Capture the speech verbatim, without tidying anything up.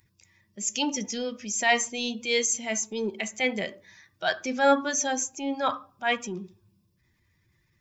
A scheme to do precisely this has been extended, but developers are still not biting.